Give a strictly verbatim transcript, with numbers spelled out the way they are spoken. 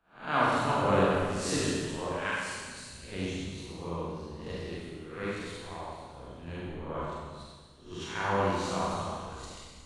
Ours is not whatever decisions or accidents, occasions the world is indebted for the greatest part of noble writings, whose power is not